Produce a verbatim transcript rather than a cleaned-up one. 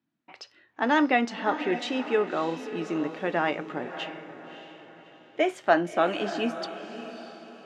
And I'm going to help you achieve your goals using the Kodály approach. This fun song is used to